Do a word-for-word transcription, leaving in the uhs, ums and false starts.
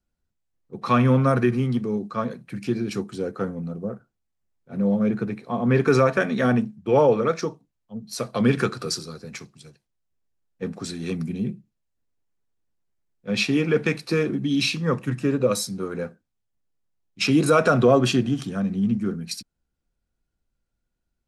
O kanyonlar dediğin gibi o kan- Türkiye'de de çok güzel kanyonlar var. Yani o Amerika'daki Amerika zaten yani doğa olarak çok Amerika kıtası zaten çok güzel. Hem kuzeyi hem güneyi. Yani şehirle pek de bir işim yok. Türkiye'de de aslında öyle. Şehir zaten doğal bir şey değil ki. Yani neyini görmek istiyorsun?